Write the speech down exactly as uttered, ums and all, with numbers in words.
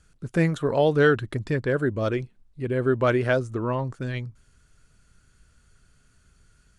The things were all there to content everybody, yet everybody has the wrong thing.